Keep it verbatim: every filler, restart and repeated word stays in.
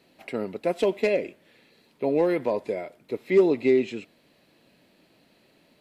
turn, but that's okay. Don't worry about that. The feeler gauge is